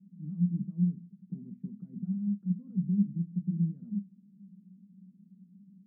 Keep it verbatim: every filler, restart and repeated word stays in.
Нам удалось с помощью Кайдара, который был вице-премьером,